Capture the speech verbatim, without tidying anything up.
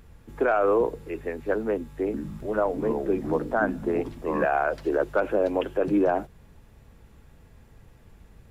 esencialmente un aumento importante de la, de la tasa de mortalidad